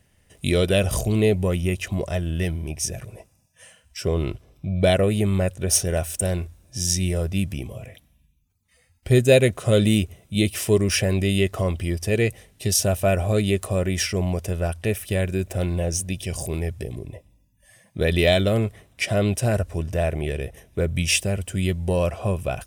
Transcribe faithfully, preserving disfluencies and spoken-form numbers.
یا در خونه با یک معلم میگذرونه، چون برای مدرسه رفتن زیادی بیماره. پدر کالی یک فروشنده کامپیوتره که سفرهای کاریش رو متوقف کرده تا نزدیک خونه بمونه، ولی الان کمتر پول در میاره و بیشتر توی بارها وقت